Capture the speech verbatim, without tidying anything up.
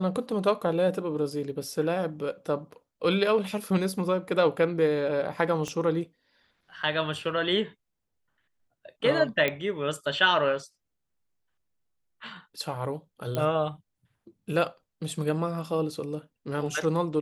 أنا كنت متوقع اللي هي هتبقى برازيلي بس لاعب. طب قول لي أول حرف من اسمه طيب كده، أو كان بحاجة مشهورة ليه. حاجة مشهورة ليه؟ كده اه. انت هتجيبه يا اسطى، شعره يا اسطى. شعره الله. اه. لا مش مجمعها خالص والله، يعني مش وبس. رونالدو.